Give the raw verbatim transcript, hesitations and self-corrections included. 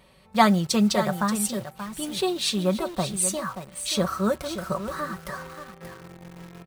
让你真正的发现并认识人的本相是何等可怕的。